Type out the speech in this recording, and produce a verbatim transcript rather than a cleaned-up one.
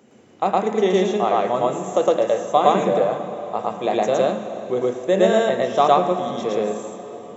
Application icons such as Finder are flatter, with thinner and sharper features.